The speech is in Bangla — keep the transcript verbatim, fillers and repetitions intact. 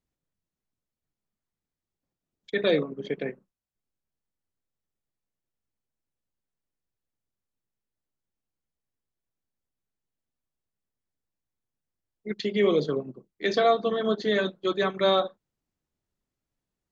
সেটাই বন্ধু, সেটাই। তুমি ঠিকই বলেছো বন্ধু। এছাড়াও তুমি হচ্ছে যদি আমরা